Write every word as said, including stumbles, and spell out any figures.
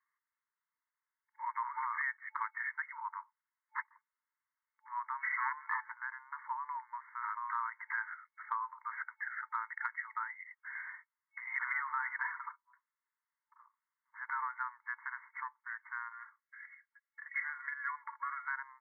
Adam var ya, kaç yaşındaki bu adam? Bu adam şu an ellilerinde falan olması. Daha gider. Sağlığında sıkıntı yoksa daha birkaç yıl daha iyi. yirmi yıl daha gider. Cidden hocam getirisi çok büyük yani. iki yüz milyon dolar üzerinde.